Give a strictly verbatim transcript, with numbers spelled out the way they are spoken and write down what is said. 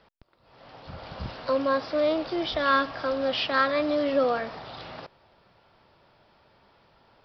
On ma soin tout ça comme le chat à New York.